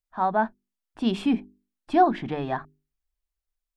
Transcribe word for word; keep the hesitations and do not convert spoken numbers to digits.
好吧，继续，就是这样。